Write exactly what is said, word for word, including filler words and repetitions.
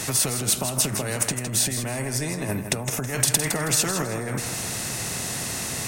Episode is sponsored by F D M C Magazine, and don't forget to take our survey.